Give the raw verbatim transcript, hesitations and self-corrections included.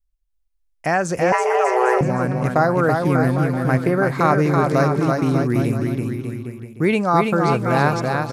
As as one, if I were a human, my favorite hobby would likely be reading. Reading offers a vast